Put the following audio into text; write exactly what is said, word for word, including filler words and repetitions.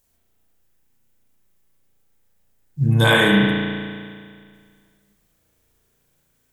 Nein.